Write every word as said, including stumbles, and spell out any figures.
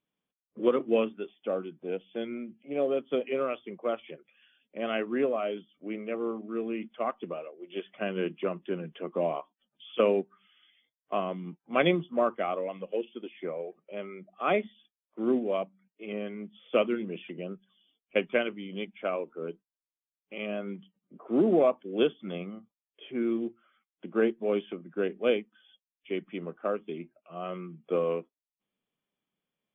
what it was that started this. And, you know, that's an interesting question. And I realized we never really talked about it. We just kind of jumped in and took off. So um, my name is Mark Otto. I'm the host of the show. And I grew up in southern Michigan, had kind of a unique childhood, and grew up listening to the great voice of the Great Lakes, J P McCarthy, on the